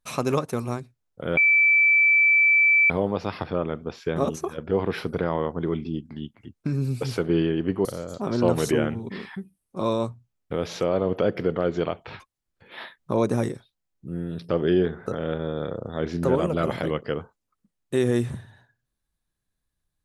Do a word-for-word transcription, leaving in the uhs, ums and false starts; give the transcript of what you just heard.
صحى دلوقتي ولا حاجة؟ آه، هو مسحها فعلا، بس اه يعني صح. بيهرش في دراعه وعمال يقول ليج ليج ليج. بس بي- بيجوا آه، عامل صامد نفسه. يعني. اه. بس انا متاكد انه عايز يلعب. هو دي حقيقة. مم، طب ايه، آه عايزين طب اقول نلعب لك لعبه على حلوه حاجة. كده. ايه هي؟